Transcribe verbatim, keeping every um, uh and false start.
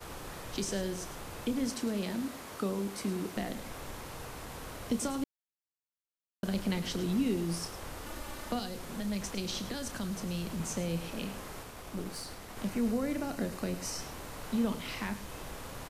She says, "It is two a.m., go to bed." It's obvious that I can actually use, but the next day she does come to me and say, "Hey, Luz, if you're worried about earthquakes, you don't have